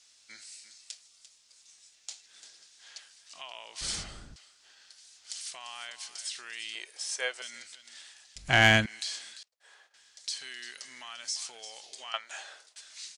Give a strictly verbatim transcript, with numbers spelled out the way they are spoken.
of five, three, seven, and two minus four, one.